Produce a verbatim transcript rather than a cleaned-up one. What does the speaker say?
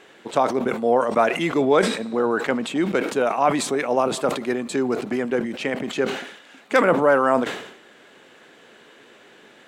We'll talk a little bit more about Eaglewood and where we're coming to you, but uh, obviously a lot of stuff to get into with the B M W Championship coming up right around the